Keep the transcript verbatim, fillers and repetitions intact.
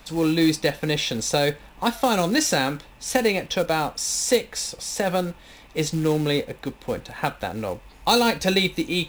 will lose definition. So I find on this amp, setting it to about six or seven is normally a good point to have that knob. I like to leave the E